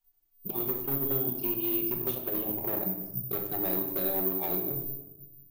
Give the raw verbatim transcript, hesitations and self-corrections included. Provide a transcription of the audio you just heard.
No, tu ti, ti posto un commento direttamente online